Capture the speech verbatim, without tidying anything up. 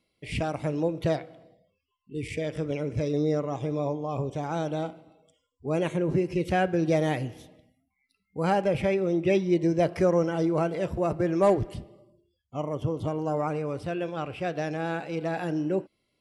الشرح الممتع للشيخ ابن عثيمين رحمه الله تعالى، ونحن في كتاب الجنائز، وهذا شيء جيد يذكرنا أيها الإخوة بالموت. الرسول صلى الله عليه وسلم أرشدنا إلى أن